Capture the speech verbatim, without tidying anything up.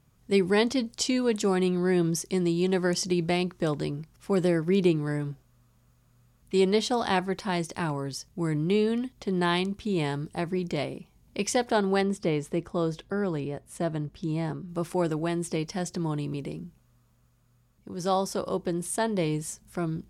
They rented two adjoining rooms in the University Bank Building for their reading room. The initial advertised hours were noon to nine p.m. every day, except on Wednesdays they closed early at seven p.m. before the Wednesday testimony meeting. It was also open Sundays from